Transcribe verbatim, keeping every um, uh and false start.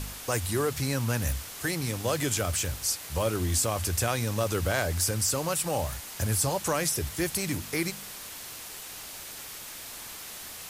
Like European linen, premium luggage options, buttery soft Italian leather bags, and so much more. And it's all priced at fifty to eighty